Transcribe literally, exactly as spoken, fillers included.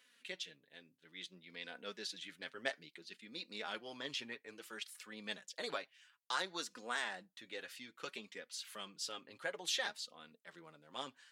kitchen. And the reason you may not know this is you've never met me, because if you meet me, I will mention it in the first three minutes. Anyway, I was glad to get a few cooking tips from some incredible chefs on Everyone and Their Mom.